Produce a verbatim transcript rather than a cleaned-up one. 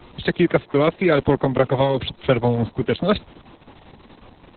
Jeszcze kilka sytuacji, ale Polkom brakowało przed przerwą skuteczności.